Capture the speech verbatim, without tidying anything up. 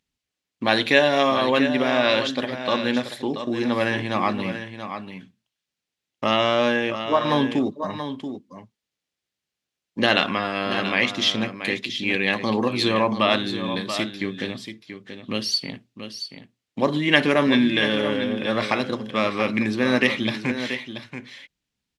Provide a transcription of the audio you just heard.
بعد كده والدي بقى اشترى حتة أرض هنا في السوق، وجينا بنينا هنا وقعدنا هنا. فيعتبر أنا ونطوف آه. لا، لأ، ما ما عِشتش هناك كتير، يعني كنا بنروح زيارات بقى للcity وكده، بس يعني. برضه دي نعتبرها من ال الرحلات اللي كنت ب ب بالنسبة لي أنا رحلة.